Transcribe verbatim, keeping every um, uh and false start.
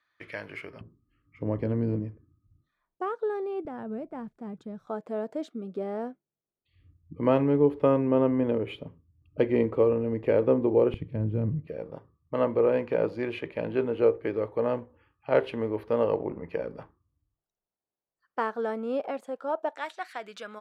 شکنجه شدم. شما که نمیدونید. بغلانی درباره دفترچه خاطراتش میگه به من میگفتن، منم مینوشتم. اگه این کارو نمیکردم دوباره شکنجه میکردم. منم برای اینکه از زیر شکنجه نجات پیدا کنم هرچی میگفتن قبول میکردم. بغلانی ارتکاب به قتل خدیجه